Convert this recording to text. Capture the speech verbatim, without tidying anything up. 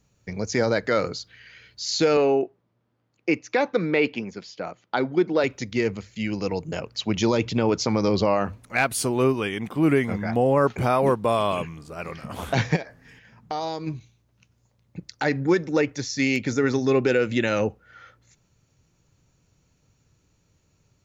Let's see how that goes. So it's got the makings of stuff. I would like to give a few little notes. Would you like to know what some of those are? Absolutely, including okay. more power bombs. I don't know. um, I would like to see, because there was a little bit of, you know,